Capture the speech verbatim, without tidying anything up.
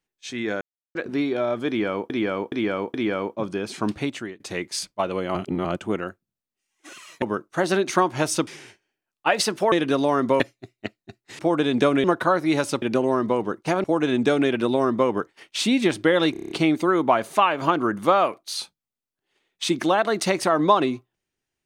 She uh, the uh, video video video video of this from Patriot Takes, by the way, on uh, Twitter. Over President Trump has sub- I've supported to Lauren Boebert. Supported and donated. McCarthy has supported to Lauren Boebert. Kevin supported and donated to Lauren Boebert. She just barely came through by five hundred votes. She gladly takes our money